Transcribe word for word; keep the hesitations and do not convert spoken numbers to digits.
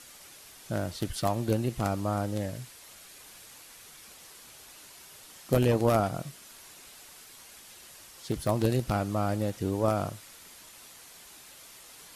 อ่าสิบสองเดือนที่ผ่านมาเนี่ยก็เรียกว่าสิบสองเดือนที่ผ่านมาเนี่ยถือว่า